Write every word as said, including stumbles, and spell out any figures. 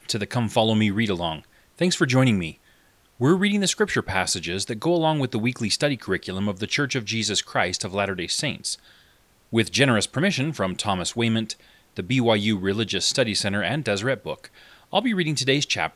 to the Come Follow Me read-along. Thanks for joining me. We're reading the scripture passages that go along with the weekly study curriculum of the Church of Jesus Christ of Latter-day Saints. With generous permission from Thomas Wayment, the B Y U Religious Study Center, and Deseret Book, I'll be reading today's chapter